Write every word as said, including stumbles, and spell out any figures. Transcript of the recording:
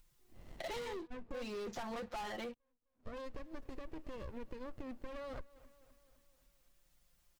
Sí, está muy padre. Oye, Carlos, fíjate que me tengo que ir, pero